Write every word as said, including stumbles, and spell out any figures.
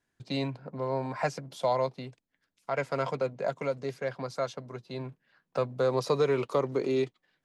بروتين، ببقى محاسب سعراتي، عارف انا اخد قد اكل قد ايه فراخ مثلا عشان بروتين. طب مصادر الكرب ايه؟